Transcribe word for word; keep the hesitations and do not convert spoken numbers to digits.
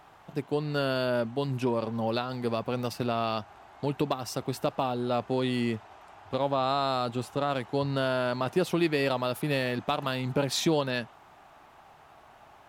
con eh, Buongiorno. Lang va a prendersela molto bassa questa palla, poi prova a giostrare con eh, Mattias Oliveira, ma alla fine il Parma è in pressione